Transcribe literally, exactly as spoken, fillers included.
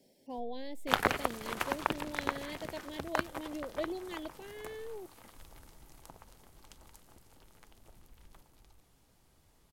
เพราะว่าซิสจะแต่งงานช่วงธันวาจะกลับมาด้วยมาอยู่ได้ร่วมงานหรือเปล่า